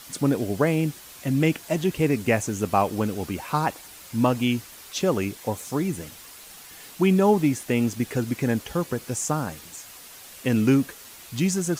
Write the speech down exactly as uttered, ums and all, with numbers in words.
It's when it will rain, and make educated guesses about when it will be hot, muggy, chilly, or freezing. We know these things because we can interpret the signs. In Luke, Jesus explains